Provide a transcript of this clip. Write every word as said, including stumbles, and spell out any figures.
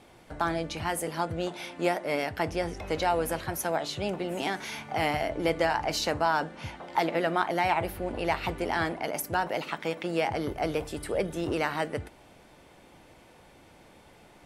سرطان الجهاز الهضمي قد يتجاوز الخمسة وعشرين بالمئة لدى الشباب. العلماء لا يعرفون إلى حد الآن الأسباب الحقيقية التي تؤدي إلى هذا